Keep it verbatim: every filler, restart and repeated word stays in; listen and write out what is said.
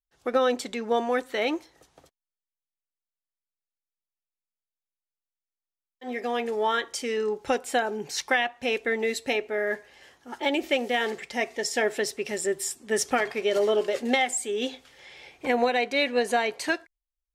We're going to do one more thing. And you're going to want to put some scrap paper, newspaper, uh, anything down to protect the surface because it's this part could get a little bit messy. And what I did was I took